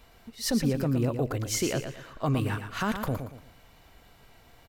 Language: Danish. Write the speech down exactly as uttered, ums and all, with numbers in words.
som virker mere organiseret og mere hardcore.